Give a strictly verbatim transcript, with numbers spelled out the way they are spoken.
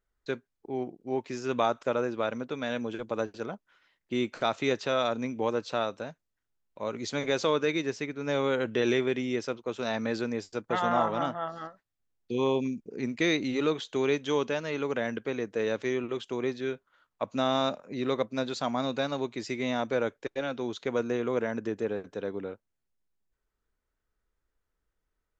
से वो, वो किसी से बात कर रहा था इस बारे में, तो मैंने मुझे पता चला कि काफी अच्छा अर्निंग, बहुत अच्छा आता है। और इसमें कैसा होता है कि जैसे कि तूने डिलीवरी ये सब का सुना, अमेजोन ये सब का सुना हाँ होगा हाँ ना। हाँ हाँ। तो इनके ये लोग स्टोरेज जो होता है ना, ये लोग रेंट पे लेते हैं, या फिर ये लोग स्टोरेज अपना, ये लोग अपना जो सामान होता है ना वो किसी के यहाँ पे रखते हैं ना, तो उसके बदले ये लोग रेंट देते रहते रेगुलर।